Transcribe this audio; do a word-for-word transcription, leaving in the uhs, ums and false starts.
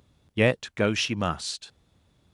Yet go she must.